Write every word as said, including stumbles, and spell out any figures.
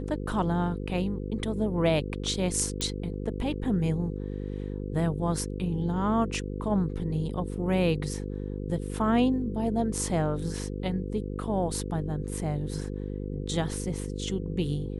The collar came into the rag chest at the paper mill. There was a large company of rags, the fine by themselves and the coarse by themselves, just as it should be.